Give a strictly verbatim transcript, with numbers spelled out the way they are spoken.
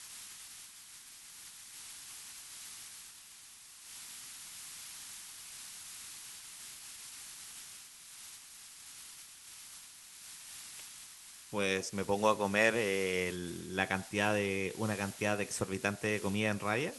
Pues me pongo a comer eh, la cantidad de, una cantidad de exorbitante de comida en raya